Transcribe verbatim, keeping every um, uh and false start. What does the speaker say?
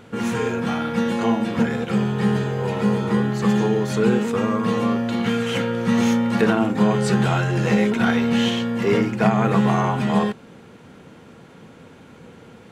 Ferma ombrero, auf große Fahrt, denn an Bord sind alle gleich, egal ob arm, ob